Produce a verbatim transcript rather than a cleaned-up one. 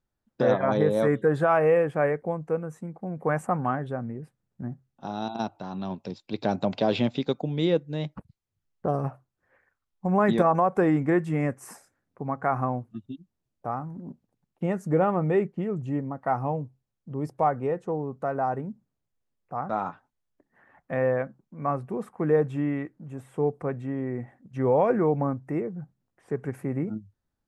É, Não, a é. receita já é, já é contando assim com, com essa margem já mesmo, né? Ah, tá, não, tá explicado. Então, porque a gente fica com medo, né? Tá. Vamos lá E então, eu. anota aí, ingredientes pro macarrão, Uhum. tá? quinhentos gramas, meio quilo de macarrão do espaguete ou talharim, tá? Tá. Umas duas colheres de, de sopa de, de óleo ou manteiga, que você preferir, Hum.